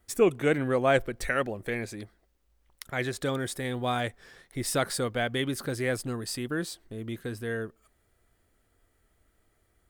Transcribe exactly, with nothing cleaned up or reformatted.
still good in real life, but terrible in fantasy. I just don't understand why he sucks so bad. Maybe it's because he has no receivers. Maybe because they're